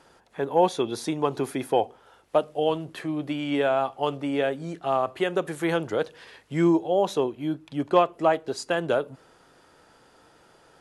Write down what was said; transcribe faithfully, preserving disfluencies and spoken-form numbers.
and also the scene one two three four. But on to the uh, on the uh, e, uh, P M W three hundred, you also you you got like the standard